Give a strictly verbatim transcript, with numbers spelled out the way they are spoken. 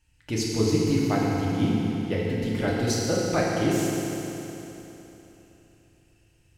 Kes positif paling tinggi iaitu tiga ratus empat kes.